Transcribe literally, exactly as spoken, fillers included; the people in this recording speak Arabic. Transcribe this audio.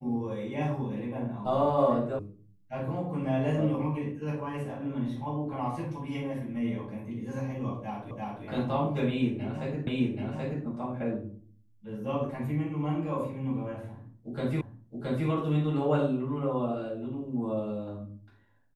وياهو غالبا او مش اه فاكر. ده. فكنا كنا لازم آه. نغمج الازازه كويس قبل ما نشربه، وكان عصير طبيعي مية في المية، وكانت الازازه حلوه بتاعته كان يعني. طعمه جميل، انا فاكر. انا فاكر كان طعمه حلو. بالظبط، كان في منه مانجا وفي منه جوافه. وكان في وكان في برضه منه اللي هو اللي لونه لونه